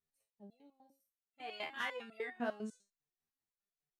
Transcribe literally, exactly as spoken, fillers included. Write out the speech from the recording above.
Hey, I am your host,